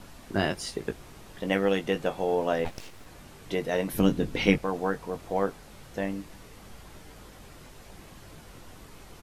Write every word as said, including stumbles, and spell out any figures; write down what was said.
Nah, that's stupid. I never really did the whole, like, did I didn't fill out the paperwork report thing.